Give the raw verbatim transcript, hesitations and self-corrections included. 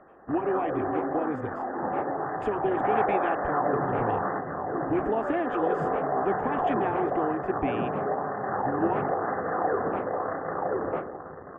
What do I do? What, what is this? So there's going to be that part with LeBron. With Los Angeles, the question now is going to be, what